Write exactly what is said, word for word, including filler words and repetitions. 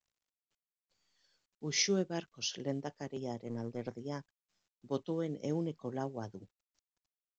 Uxue Barkos lehendakariaren alderdiak botoen ehuneko laua du.